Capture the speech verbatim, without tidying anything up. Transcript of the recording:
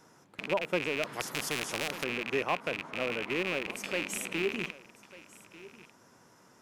A lot of things like that must be seen as a lot of things that they happen now and again. Like. It's quite scary.